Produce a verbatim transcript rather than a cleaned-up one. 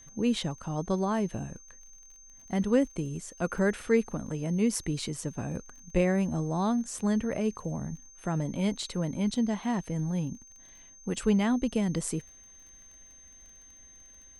we shall call the live oak. And with these occurred frequently a new species of oak, bearing a long, slender acorn, from an inch to an inch and a half in length, which we now began to see.